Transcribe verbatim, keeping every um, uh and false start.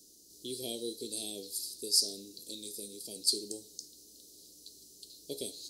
You, however, could have this on anything you find suitable. Okay.